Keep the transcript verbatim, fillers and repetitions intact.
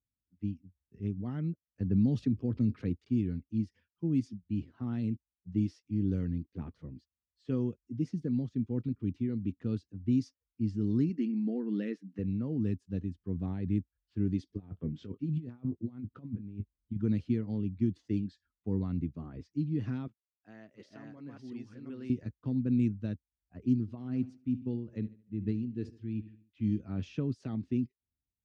the, the one and the most important criterion is who is behind these e-learning platforms. So this is the most important criterion because this is leading more or less the knowledge that is provided through this platform. So if you have one company, you're going to hear only good things for one device. If you have uh, someone uh, who is really a company that uh, invites people in the, the industry to uh, show something,